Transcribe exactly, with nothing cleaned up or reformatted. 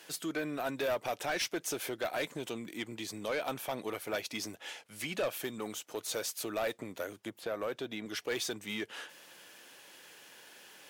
Bist du denn an der Parteispitze für geeignet, um eben diesen Neuanfang oder vielleicht diesen Wiederfindungsprozess zu leiten? Da gibt es ja Leute, die im Gespräch sind wie